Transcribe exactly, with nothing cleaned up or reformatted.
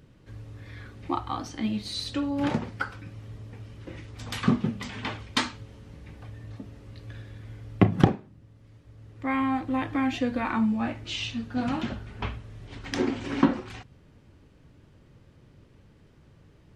What else? I need stalk. Brown, light brown sugar and white sugar.